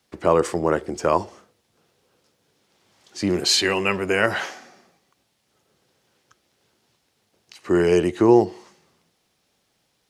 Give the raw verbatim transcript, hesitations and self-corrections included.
propeller from what I can tell. There's even a serial number there. It's pretty cool.